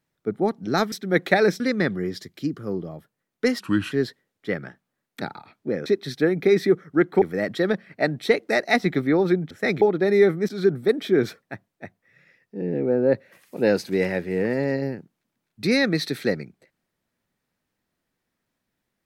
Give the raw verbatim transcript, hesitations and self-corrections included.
But what loves Mister McAllister memories to keep hold of. Best wishes, Gemma. Ah, well, Chichester, in case you record for that, Gemma, and check that attic of yours and thank you for any of Missus Adventures. uh, well, uh, what else do we have here? Uh, Dear Mister Fleming,